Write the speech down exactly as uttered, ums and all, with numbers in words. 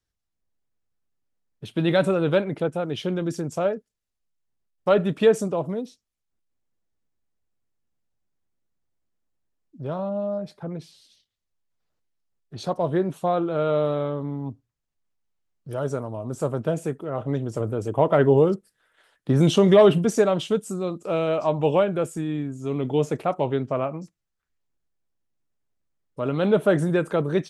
Ich bin die ganze Zeit an den Wänden klettern, ich schinde ein bisschen Zeit. Zwei D P S sind auf mich. Ja, ich kann nicht. Ich habe auf jeden Fall, ähm, wie heißt er nochmal? Mister Fantastic, ach nicht Mister Fantastic, Hawkeye geholt. Die sind schon, glaube ich, ein bisschen am Schwitzen und äh, am Bereuen, dass sie so eine große Klappe auf jeden Fall hatten. Weil im Endeffekt sind die jetzt gerade richtig